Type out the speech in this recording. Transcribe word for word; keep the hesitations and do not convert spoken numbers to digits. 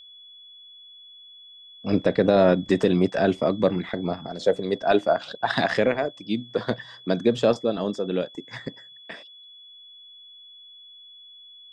وانت كده اديت المية ألف أكبر من حجمها. أنا شايف المية ألف آخ- آخرها تجيب ما تجيبش أصلا أونصة دلوقتي.